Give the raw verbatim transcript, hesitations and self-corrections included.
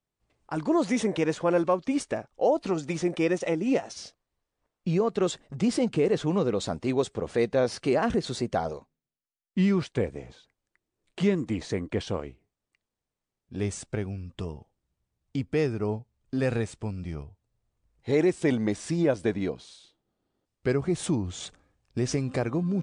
Algunos dicen que eres Juan el Bautista, otros dicen que eres Elías. Y otros dicen que eres uno de los antiguos profetas que ha resucitado. ¿Y ustedes? ¿Quién dicen que soy? Les preguntó, y Pedro le respondió: Eres el Mesías de Dios. Pero Jesús les encargó mucho